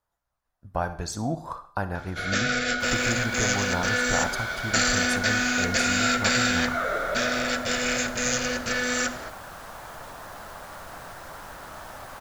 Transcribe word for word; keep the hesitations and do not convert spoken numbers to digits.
Beim Besuch einer Revue begegnet der Monarch der attraktiven Tänzerin Elsie Marina.